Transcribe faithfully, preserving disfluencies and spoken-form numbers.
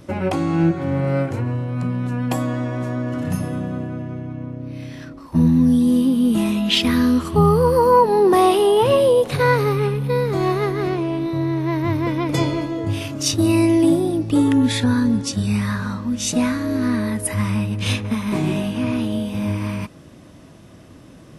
红衣檐上红梅开，千里冰霜脚下踩。